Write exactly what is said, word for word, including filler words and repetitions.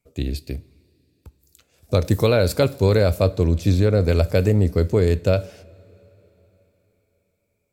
artisti. Particolare scalpore ha fatto l'uccisione dell'accademico e poeta